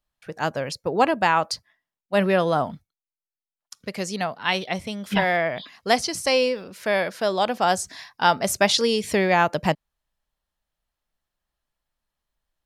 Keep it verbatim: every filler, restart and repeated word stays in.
with others. But what about when we're alone? Because, you know, I, I think for, yeah. let's just say for, for a lot of us, um, especially throughout the pandemic,